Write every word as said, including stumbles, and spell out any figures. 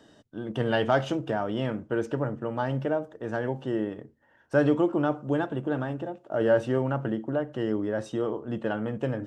Que en live action queda bien, pero es que, por ejemplo, Minecraft es algo que... O sea, yo creo que una buena película de Minecraft habría sido una película que hubiera sido literalmente en el